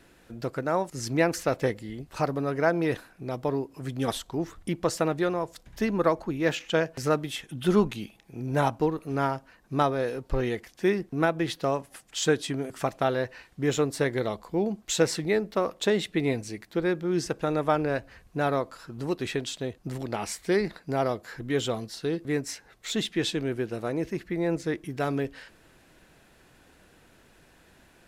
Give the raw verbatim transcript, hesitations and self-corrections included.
Dokonano zmian w strategii, w harmonogramie naboru wniosków i postanowiono w tym roku jeszcze zrobić drugi nabór na małe projekty. Ma być to w trzecim kwartale bieżącego roku. Przesunięto część pieniędzy, które były zaplanowane na rok dwa tysiące dwunasty, na rok bieżący, więc przyspieszymy wydawanie tych pieniędzy i damy